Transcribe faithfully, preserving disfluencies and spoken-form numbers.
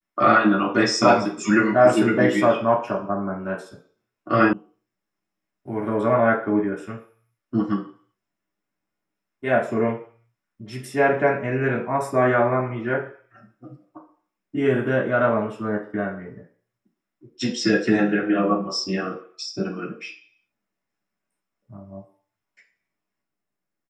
Aynen o beş saat Ben zulüm dersin zulüm beş gibi saat ne geçiyor. yapacağım lan ben dersin. Aynen. Orada o zaman ayakkabı diyorsun. Hı hı. Diğer sorum. Cips yerken ellerin asla yağlanmayacak. Diğeri de yaralanma sudan etkilenmeyecek. Cips yerken ellerim yağlanmasın ya. İsterim öyle bir şey. Tamam.